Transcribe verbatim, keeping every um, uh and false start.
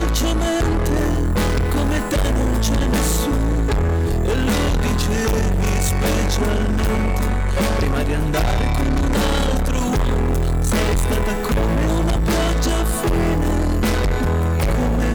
Dolcemente come te non c'è nessuno, e lo dicevi specialmente prima di andare con un altro uomo. Sei stata come una pioggia fine, come